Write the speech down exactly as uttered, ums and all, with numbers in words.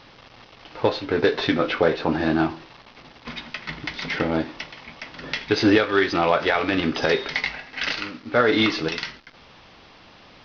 Possibly a bit too much weight on here now. Let's try. This is the other reason I like the aluminium tape. Very easily